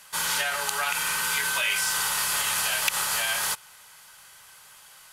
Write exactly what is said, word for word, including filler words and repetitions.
that'll run your place. And, uh, uh,